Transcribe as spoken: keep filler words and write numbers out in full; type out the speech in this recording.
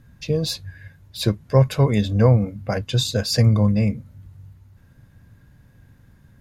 Hence, Subroto is known by just a single name.